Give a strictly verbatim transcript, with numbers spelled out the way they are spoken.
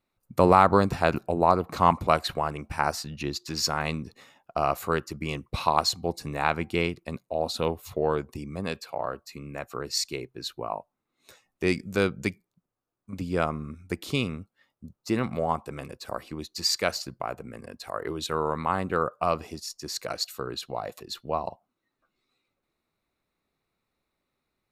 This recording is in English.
The labyrinth had a lot of complex winding passages designed uh, for it to be impossible to navigate, and also for the Minotaur to never escape as well. The the the the um the king didn't want the Minotaur. He was disgusted by the Minotaur. It was a reminder of his disgust for his wife as well.